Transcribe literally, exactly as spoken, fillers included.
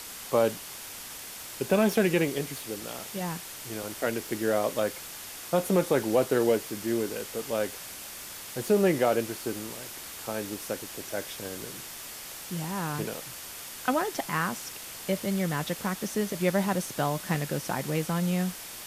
But but then I started getting interested in that, Yeah. you know, and trying to figure out like not so much like what there was to do with it, but like I certainly got interested in like kinds of psychic protection and Yeah. you know. I wanted to ask if in your magic practices, have you ever had a spell kind of go sideways on you?